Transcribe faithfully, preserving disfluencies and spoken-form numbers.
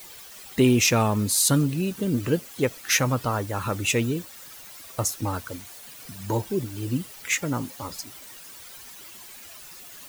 तेषां सङ्गीतनृत्यक्षमतायाः विषये अस्माकं बहु निरीक्षणम् आसीत्।